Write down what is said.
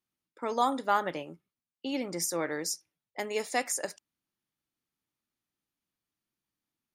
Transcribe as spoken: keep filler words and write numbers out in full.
prolonged vomiting, eating disorders, and the effects of